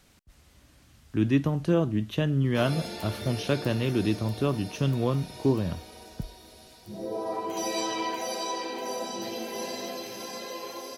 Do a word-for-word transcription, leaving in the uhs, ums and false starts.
Le détenteur du Tianyuan affronte chaque année le détenteur du Chunwon coréen.